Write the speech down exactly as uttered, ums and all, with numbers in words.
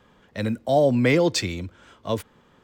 and an all-male team of